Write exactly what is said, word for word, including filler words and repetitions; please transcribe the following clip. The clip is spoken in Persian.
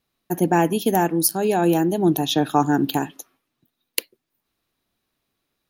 قسمت بعدی که در روزهای آینده منتشر خواهم کرد